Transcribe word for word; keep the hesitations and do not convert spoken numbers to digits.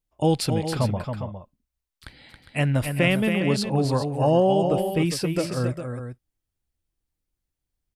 ultimate, ultimate come, up. come up. And the and famine, the famine was over all the face of the earth,